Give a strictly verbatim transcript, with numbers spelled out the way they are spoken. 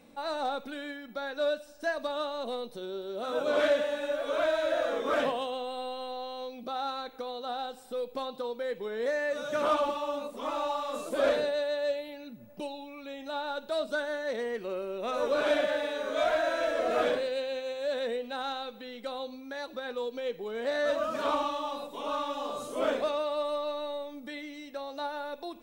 La plus belle servante, ouais, ouais, ouais. En bas quand la soupe en tombée brûlée, en français, il bouline la donzelle, ouais, ouais, ouais. Navigue en mer vélo mes brûlées, en français, en vie dans la bouteille.